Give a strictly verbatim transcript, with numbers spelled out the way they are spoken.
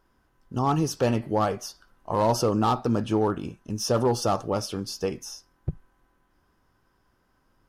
Non-Hispanic whites are also not the majority in several southwestern states.